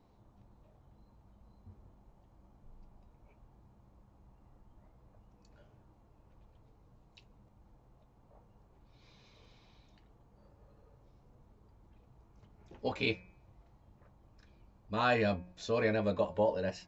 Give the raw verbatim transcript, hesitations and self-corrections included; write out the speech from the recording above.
Okay. My, I'm sorry I never got a bottle of this.